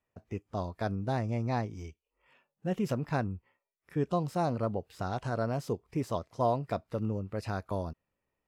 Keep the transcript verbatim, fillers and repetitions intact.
ติดต่อกันได้ง่ายๆอีกและที่สำคัญคือต้องสร้างระบบสาธารณสุขที่สอดคล้องกับจำนวนประชากร